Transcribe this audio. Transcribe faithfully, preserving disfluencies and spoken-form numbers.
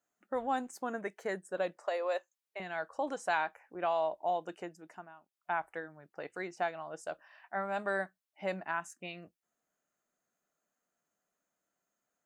for once, one of the kids that I'd play with in our cul-de-sac, we'd all, all the kids would come out after and we'd play freeze tag and all this stuff. I remember him asking